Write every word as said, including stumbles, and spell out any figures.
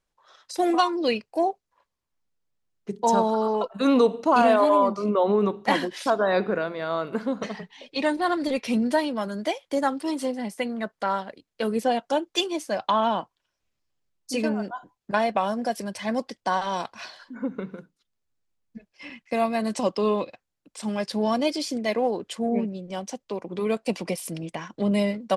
송강도 있고, 그쵸. 어, 눈 이런 높아요. 눈 사람들, 너무 높아. 못 찾아요, 그러면. 이런 사람들이 굉장히 많은데, 내 남편이 제일 잘생겼다. 여기서 약간 띵 했어요. 아, 지금 이상하다. 나의 마음가짐은 잘못됐다. 그러면은 저도 정말 조언해 주신 대로 네. 좋은 인연 찾도록 노력해 보겠습니다. 오늘